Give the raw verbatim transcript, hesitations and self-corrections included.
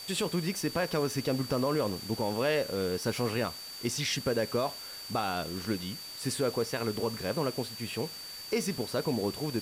J'ai surtout dit que c'est pas qu'un, c'est qu'un bulletin dans l'urne, donc en vrai, euh, ça change rien. Et si je suis pas d'accord, bah je le dis, c'est ce à quoi sert le droit de grève dans la Constitution, et c'est pour ça qu'on me retrouve depuis